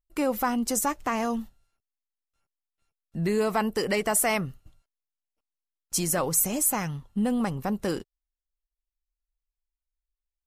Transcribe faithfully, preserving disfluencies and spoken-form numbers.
kêu van cho rác tai ông. Đưa văn tự đây ta xem. Chị dậu xé sàng nâng mảnh văn tự.